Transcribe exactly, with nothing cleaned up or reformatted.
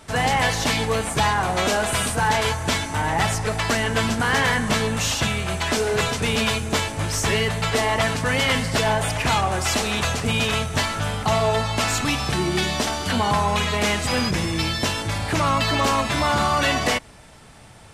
There she was out of sight. I asked a friend of mine who she could be. He said that her friends just call her Sweet Pea. Oh, Sweet Pea, come on and dance with me. Come on, come on, come on and dance.